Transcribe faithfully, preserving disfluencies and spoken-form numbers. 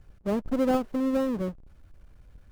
Don't put it off any longer.